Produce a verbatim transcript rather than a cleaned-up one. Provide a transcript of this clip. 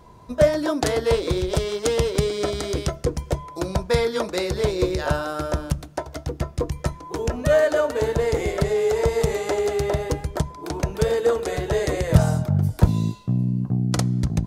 Umbele umbele umbele umbele ah umbele umbele umbele umbele ah